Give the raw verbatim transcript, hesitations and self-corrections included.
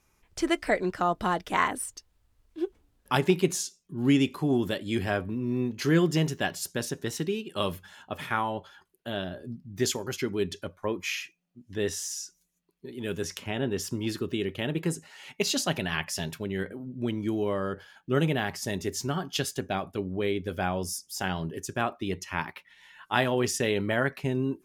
to the Curtain Call podcast. I think it's really cool that you have drilled into that specificity of of how uh, this orchestra would approach this, you know, this canon, this musical theater canon, because it's just like an accent. When you're when you're learning an accent, it's not just about the way the vowels sound; it's about the attack. I always say American